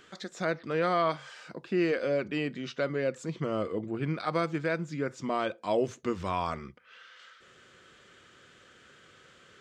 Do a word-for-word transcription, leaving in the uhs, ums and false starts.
sagt jetzt halt, naja, okay, äh, nee, die stellen wir jetzt nicht mehr irgendwo hin, aber wir werden sie jetzt mal aufbewahren.